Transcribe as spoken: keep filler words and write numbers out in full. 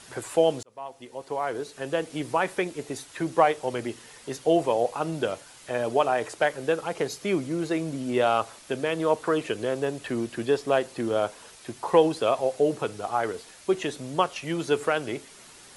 performs about the autoiris, and then if I think it is too bright or maybe it's over or under uh, what I expect, and then I can still using the uh, the manual operation and then to, to just like to, uh, to close or open the iris, which is much user friendly